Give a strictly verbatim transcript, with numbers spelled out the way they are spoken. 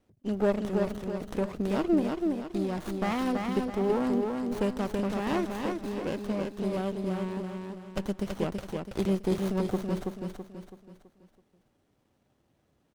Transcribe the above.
Город трехмерный, и асфальт, бетон, все это отражается, и это влияет на этот эффект. Или здесь совокупность.